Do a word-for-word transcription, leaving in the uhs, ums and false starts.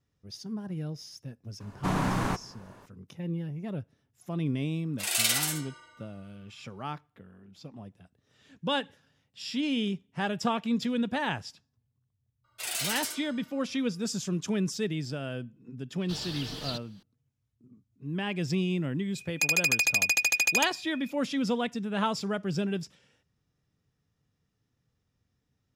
There was somebody else that was in politics uh, from Kenya. He got a funny name that rhymed with uh, Chirac or something like that. But she had a talking to in the past. Last year, before she was, this is from Twin Cities, uh, the Twin Cities uh, magazine or newspaper, whatever it's called. Last year, before she was elected to the House of Representatives,